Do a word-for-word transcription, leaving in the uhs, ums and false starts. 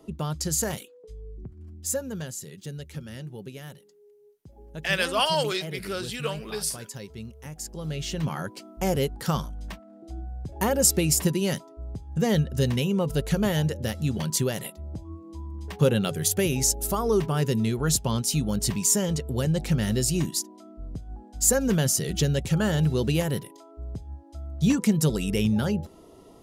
bot to say. Send the message and the command will be added. And as always, because you don't listen, by typing exclamation mark edit com. Add a space to the end, then the name of the command that you want to edit. Put another space followed by the new response you want to be sent when the command is used. Send the message and the command will be edited. You can delete a night